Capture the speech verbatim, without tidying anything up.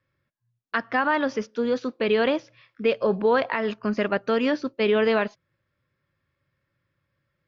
Acaba los estudios superiores de oboe al Conservatorio Superior de Barcelona.